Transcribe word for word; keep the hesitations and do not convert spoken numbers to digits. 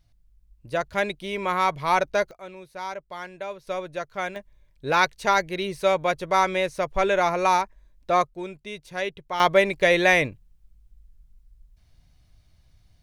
जखन कि महाभारतक अनुसार पाण्डवसभ जखन लाक्षागृहसँ बचबामे सफल रहलाह तऽ कुन्ती छठि पाबनि कयलनि।